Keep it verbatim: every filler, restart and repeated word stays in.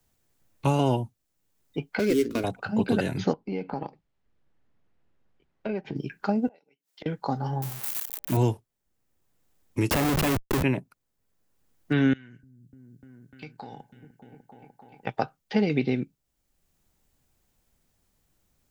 ああ、いっかげつに1家からって回ぐらい、ことだよね。そう、家からいっかげつにいっかいぐらいは行ってるかな。お、めちゃめちゃ行ってるね。うん。結構、やっぱテレビで